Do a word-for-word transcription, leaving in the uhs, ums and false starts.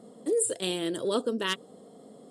and welcome back